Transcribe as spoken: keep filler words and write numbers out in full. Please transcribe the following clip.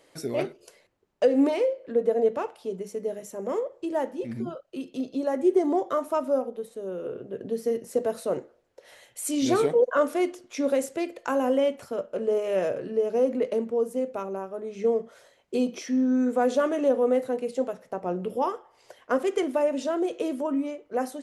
C'est ok. vrai. Euh, Mais le dernier pape, qui est décédé récemment, il a dit que, Mhm. il, il- il a dit des mots en faveur de, ce, de, de ces, ces personnes. Si Bien jamais, sûr. en fait, tu respectes à la lettre les, les règles imposées par la religion et tu vas jamais les remettre en question parce que tu n'as pas le droit, en fait, elle va jamais évoluer. La